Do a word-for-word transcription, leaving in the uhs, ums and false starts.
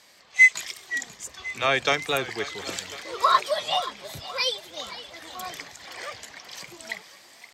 No, don't blow the whistle, honey.